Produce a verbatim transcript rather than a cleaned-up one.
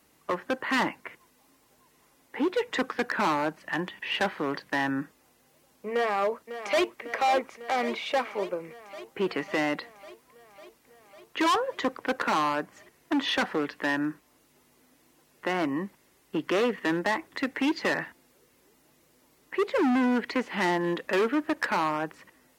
of the pack. Peter took the cards and shuffled them. Now, take the cards and shuffle them, Peter said. John took the cards and shuffled them. Then he gave them back to Peter. Peter moved his hand over the cards